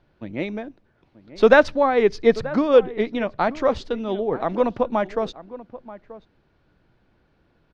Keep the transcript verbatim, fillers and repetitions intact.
Amen. So that's why it's it's so good. It, you know, I trust in the Lord. I'm going to put my trust. I'm going to put my trust.